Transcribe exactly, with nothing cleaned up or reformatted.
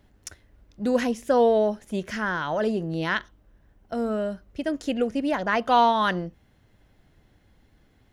ดูไฮโซสีขาวอะไรอย่างเงี้ยเออพี่ต้องคิดลุคที่พี่อยากได้ก่อน